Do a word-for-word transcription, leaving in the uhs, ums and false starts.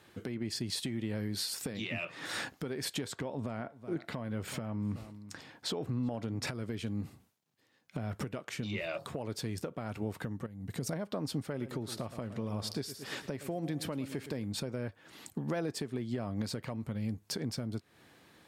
B B C Studios thing, yeah. but it's just got that, that kind of um, sort of modern television uh, production yeah. qualities that Bad Wolf can bring, because they have done some fairly cool stuff over the last... This, they formed in twenty fifteen, so they're relatively young as a company in, in terms of